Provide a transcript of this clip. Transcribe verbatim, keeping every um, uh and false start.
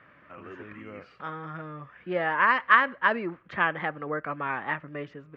A little piece. Uh-huh. Yeah, I, I, I be trying to having to work on my affirmations